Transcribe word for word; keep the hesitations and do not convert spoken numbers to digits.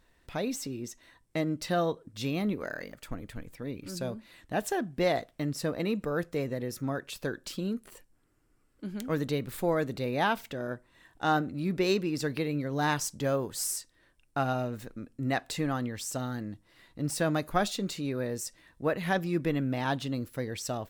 Pisces until January of twenty twenty-three. Mm-hmm. So that's a bit. And so any birthday that is March thirteenth mm-hmm. or the day before, or the day after, um, you babies are getting your last dose of Neptune on your sun. And so my question to you is, what have you been imagining for yourself